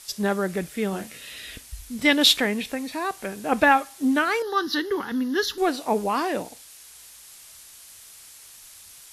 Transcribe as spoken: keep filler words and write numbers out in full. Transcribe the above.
It's never a good feeling. Then a strange things happened. About nine months into it, I mean, this was a while.